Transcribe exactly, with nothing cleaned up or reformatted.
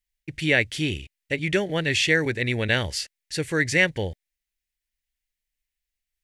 A P I key that you don't want to share with anyone else. So for example,